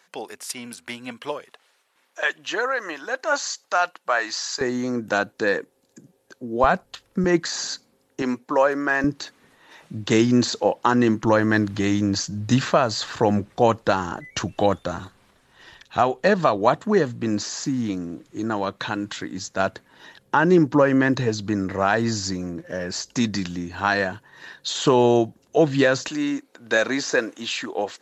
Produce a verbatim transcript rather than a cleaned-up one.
it seems being employed. Uh, Jeremy, let us start by saying that uh, what makes employment gains or unemployment gains differs from quarter to quarter. However, what we have been seeing in our country is that unemployment has been rising uh, steadily higher. So obviously there is an issue of